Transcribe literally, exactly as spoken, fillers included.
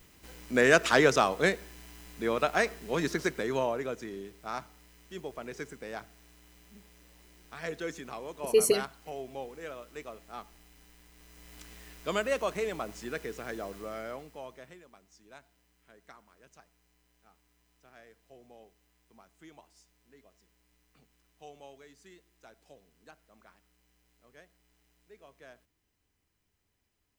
你一睇嘅時候，誒，你覺得誒，我好似識識地喎呢個字啊？邊部分你識識地啊？係最前頭嗰個係咪啊？毫無呢個呢個啊。咁啊，呢一個希臘文字咧，其實係由兩個嘅希臘文字咧係夾埋一齊啊，就係 homo 同埋 phemos 呢個字。homo 嘅意思就係同一咁解。OK， 呢個嘅